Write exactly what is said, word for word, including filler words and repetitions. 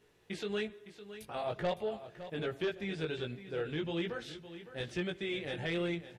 recently, uh, a couple in their fifties that is a, they're new believers, and Timothy and Haley